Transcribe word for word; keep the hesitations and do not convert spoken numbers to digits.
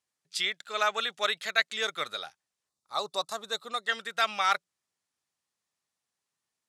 chit କଲା ବୋଲି ପରୀକ୍ଷାଟା clear କରିଦେଲା, ଆଉ ତଥାପି ଦେଖୁନ କେମିତି ତା ମାର୍କ